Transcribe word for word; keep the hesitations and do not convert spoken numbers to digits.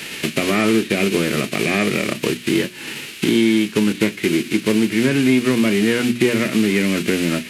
Contaba algo y si algo era la palabra, la poesía, y comencé a escribir. Y por mi primer libro, Marinero en Tierra, me dieron el Premio Nacional.